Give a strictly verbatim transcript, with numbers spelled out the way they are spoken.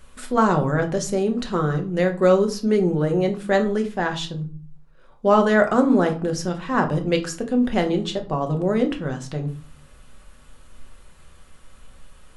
flower at the same time there grows mingling in friendly fashion, while their unlikeness of habit makes the companionship all the more interesting.